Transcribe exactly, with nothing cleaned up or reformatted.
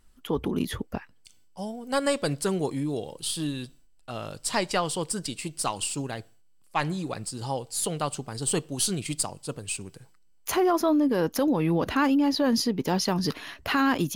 做独立出版。哦，那那本真我与我是呃蔡教授自己去找书来翻译完之后送到出版社，所以不是你去找这本书的。蔡教授那个真我与我，他应该算是比较像是他已